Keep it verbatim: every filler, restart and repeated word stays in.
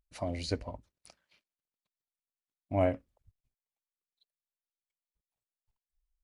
Enfin, je sais pas. Ouais.